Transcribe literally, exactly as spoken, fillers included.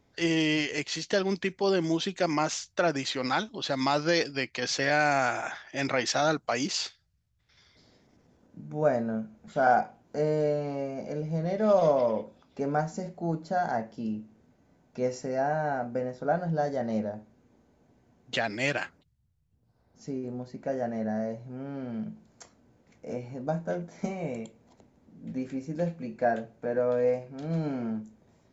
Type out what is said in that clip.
Eh, ¿existe algún tipo de música más tradicional? O sea, más de, de que sea enraizada al país. Bueno, o sea, eh, el género que más se escucha aquí, que sea venezolano, es la llanera. Llanera. Sí, música llanera. Es, mm, es bastante difícil de explicar, pero es, mm,